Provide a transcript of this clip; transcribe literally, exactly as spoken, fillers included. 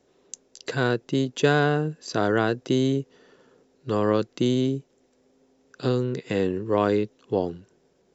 Khatijah Surattee Norothy Ng and Ron Wong